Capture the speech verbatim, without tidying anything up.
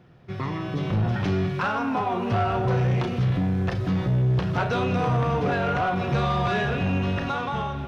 I'm on my way. I don't know where I'm going.